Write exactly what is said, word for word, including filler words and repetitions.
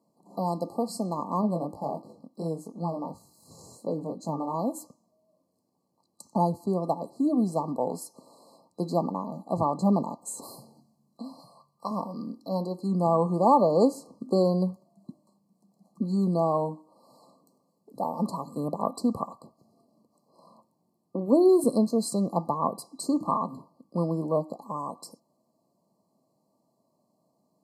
And the person that I'm going to pick is one of my favorite Geminis. And I feel that he resembles the Gemini of all Geminis. Um, and if you know who that is, then you know that I'm talking about Tupac. What is interesting about Tupac when we look at